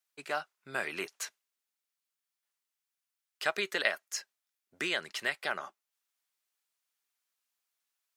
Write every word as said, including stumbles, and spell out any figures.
möjligt. Kapitel ett. Benknäckarna.